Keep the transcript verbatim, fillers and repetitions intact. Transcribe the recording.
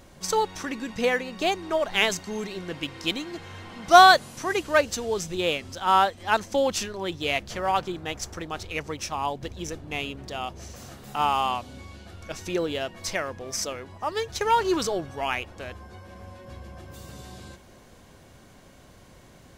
So a pretty good pairing again, not as good in the beginning, but pretty great towards the end. Uh, unfortunately, yeah, Kiragi makes pretty much every child that isn't named uh, uh, Ophelia terrible, so, I mean, Kiragi was alright, but